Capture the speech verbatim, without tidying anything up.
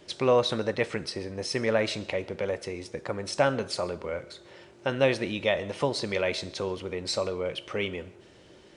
explore some of the differences in the simulation capabilities that come in standard SolidWorks and those that you get in the full simulation tools within SolidWorks Premium.